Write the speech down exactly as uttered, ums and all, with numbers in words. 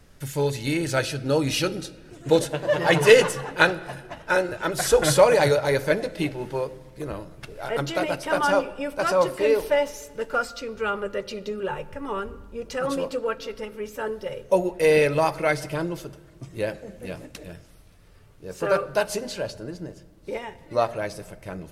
For forty years, I should know you shouldn't. But I did. And and I'm so sorry I, I offended people, but, you know... Uh, Jimmy, that, that's, come that's on, how, you've got to confess the costume drama that you do like. Come on, you tell that's me what? to watch it every Sunday. Oh, uh, Lark Rise to Candleford. Yeah, yeah, yeah. yeah. So, but that, that's interesting, isn't it? Yeah. Lark Rise to Candleford.